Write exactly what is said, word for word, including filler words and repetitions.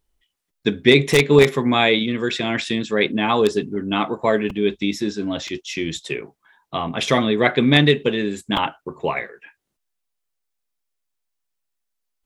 The big takeaway for my university honor students right now is that you're not required to do a thesis unless you choose to. Um, I strongly recommend it, but it is not required.